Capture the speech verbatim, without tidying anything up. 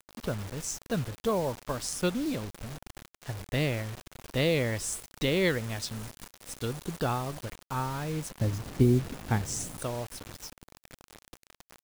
done this, then the door burst suddenly open, and there, there, staring at him, stood the dog with eyes as big as saucers.